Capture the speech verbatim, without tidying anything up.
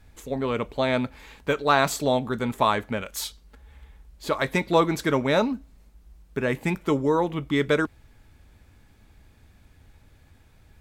formulate a plan that lasts longer than five minutes. So I think Logan's going to win, but I think the world would be a better...